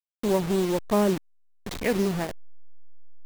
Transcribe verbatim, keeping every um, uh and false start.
وهو قال: أشعرنها